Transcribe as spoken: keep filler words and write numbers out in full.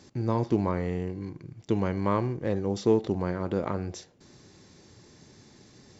now to my to my mum and also to my other aunt